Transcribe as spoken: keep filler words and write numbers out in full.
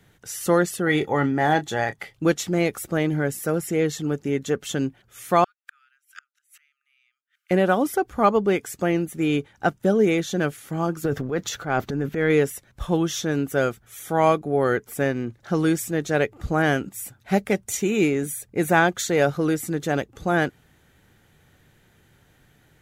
sorcery or magic, which may explain her association with the Egyptian frog goddess of the same name. And it also probably explains the affiliation of frogs with witchcraft and the various potions of frogworts and hallucinogenic plants. Hecate's is actually a hallucinogenic plant.